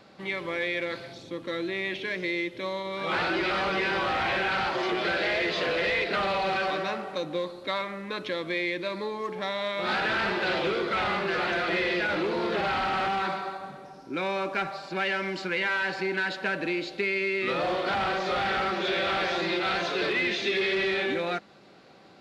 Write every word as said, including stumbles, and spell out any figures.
Vaira Sukalesha Heto Anyonya Vaira Sukalesha Heto Ananta Dukkam Nacha Veda Mudha Ananta Dukkam Nacha Veda Mudha Loka Swayam Shreyasi Nashta Drishti Loka Swayam Shreyasi Nashta Drishti